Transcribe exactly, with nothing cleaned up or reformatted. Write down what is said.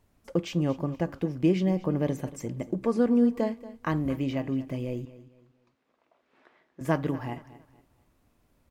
očního kontaktu v běžné konverzaci neupozorňujte a nevyžadujte jej. Za druhé.